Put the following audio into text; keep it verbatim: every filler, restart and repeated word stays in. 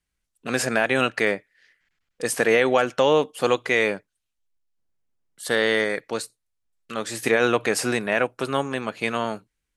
Un escenario en el que estaría igual todo, solo que se, pues, no existiría lo que es el dinero. Pues no me imagino.